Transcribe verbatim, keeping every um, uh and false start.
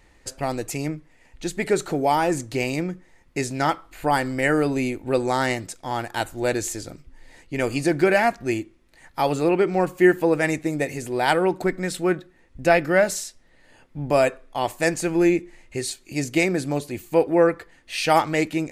on the team, just because Kawhi's game is not primarily reliant on athleticism. You know, he's a good athlete. I was a little bit more fearful of anything that his lateral quickness would digress, but offensively, his his game is mostly footwork, shot making,